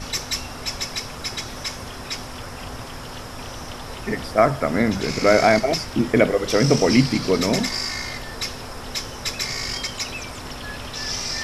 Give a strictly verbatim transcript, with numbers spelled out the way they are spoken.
Exactamente, pero además el aprovechamiento político, ¿no?